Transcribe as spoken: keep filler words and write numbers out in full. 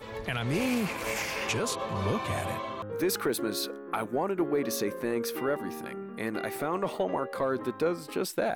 And I mean, just look at it. This Christmas, I wanted a way to say thanks for everything, and I found a Hallmark card that does just that.